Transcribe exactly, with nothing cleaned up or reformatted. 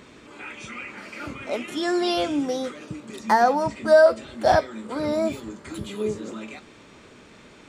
If you leave me, I will break up with you.